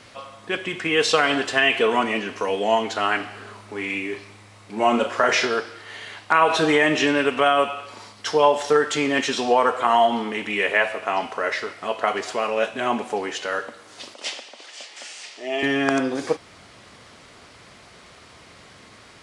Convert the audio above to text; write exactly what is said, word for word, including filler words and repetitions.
fifty P S I in the tank. It'll run the engine for a long time. We run the pressure out to the engine at about twelve, thirteen inches of water column, maybe a half a pound pressure. I'll probably throttle that down before we start. And we put